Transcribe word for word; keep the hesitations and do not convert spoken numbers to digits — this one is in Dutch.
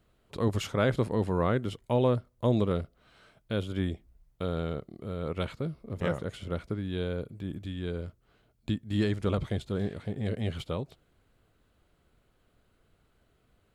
overschrijft of override dus alle andere S drie uh, uh, rechten, vijfde ja. access rechten, die, uh, die, die, uh, die, die je eventueel hebt geïnstalleerd, ingesteld.